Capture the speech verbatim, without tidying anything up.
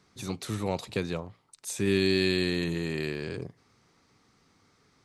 Ils ont toujours un truc à dire. C'est...